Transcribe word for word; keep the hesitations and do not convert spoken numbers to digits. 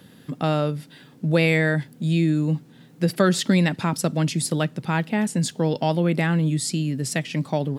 of where you, the first screen that pops up once you select the podcast and scroll all the way down and you see the section called